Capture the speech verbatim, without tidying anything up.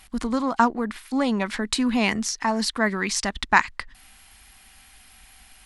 With a little outward fling of her two hands, Alice Greggory stepped back.